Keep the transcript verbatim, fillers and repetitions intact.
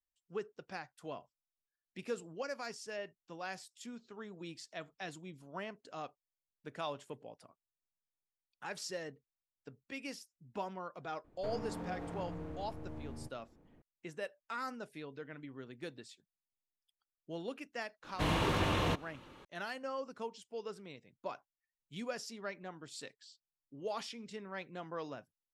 with the Pac twelve. Because what have I said the last two, three weeks as we've ramped up the college football talk? I've said the biggest bummer about all this Pac twelve off the field stuff is that on the field, they're going to be really good this year. Well, look at that college ranking. And I know the coaches poll doesn't mean anything, but U S C ranked number six, Washington ranked number eleven,